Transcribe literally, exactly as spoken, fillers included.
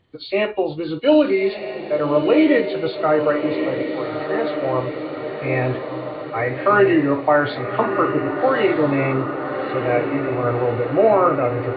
The sample's visibilities that are related to the sky brightness by the Fourier transform, and I encourage you to acquire some comfort with the Fourier domain so that you can learn a little bit more about interference.